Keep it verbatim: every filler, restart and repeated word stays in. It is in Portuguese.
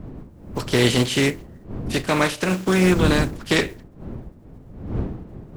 Porque a gente fica mais tranquilo, né? Porque